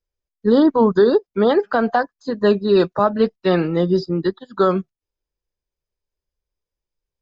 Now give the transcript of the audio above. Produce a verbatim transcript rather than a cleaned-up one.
Лейблди мен ВКонтактедеги пабликтин негизинде түзгөм.